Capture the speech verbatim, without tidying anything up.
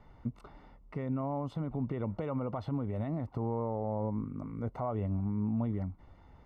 que no se me cumplieron, pero me lo pasé muy bien, ¿eh? Estuvo, estaba bien, muy bien.